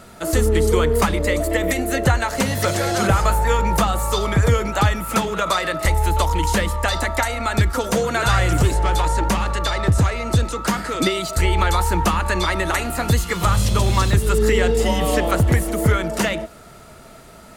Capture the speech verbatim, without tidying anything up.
Das ist nicht nur ein Qualitext, der winselt danach Hilfe. Du laberst irgendwas ohne irgendeinen Flow dabei. Dein Text ist doch nicht schlecht, Alter, geil, Mann, ne Corona-Line. Du drehst mal was im Bad, denn deine Zeilen sind so kacke. Nee, ich dreh mal was im Bad, denn meine Lines haben sich gewaschen. Oh Mann, ist das kreativ, shit, was bist du für ein Dreck?